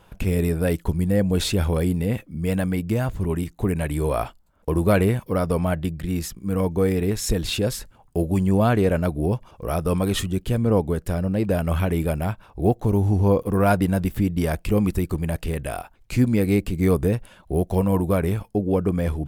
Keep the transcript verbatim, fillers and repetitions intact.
Kerĩ thaa ikũmi na ĩmwe cia hwaĩ-inĩ, mĩena mĩingĩ ya bũrũri kũrĩ na riũa. Ũrugarĩ ũrathoma degrees mĩrongo ĩrĩ Celsius, ũgunyu wa rĩera naguo ũrathoma gĩcunjĩ kĩa mĩrongo ĩtano na ithano harĩ igana, gũkũ rũhuho rũrathiĩ na thibindi ya kilomita ikũmi na kenda. Kiumia gĩkĩ gĩothe gũkorwo na ũrugarĩ, ũguo andũ mehu